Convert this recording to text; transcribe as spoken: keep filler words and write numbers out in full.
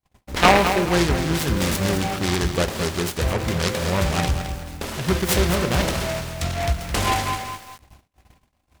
Powerful way of using these newly created web pages to help you make more money. I hope you say no to that.